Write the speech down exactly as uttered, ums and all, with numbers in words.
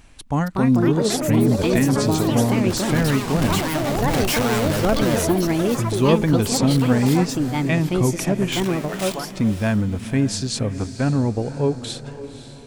Sparkling little stream that dances along this fairy glen, absorbing the sun rays and coquettishly reflecting them in the faces of the venerable oaks